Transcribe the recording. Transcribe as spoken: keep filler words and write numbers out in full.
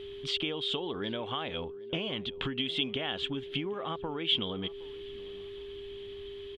scale solar in Ohio, and producing gas with fewer operational emissions.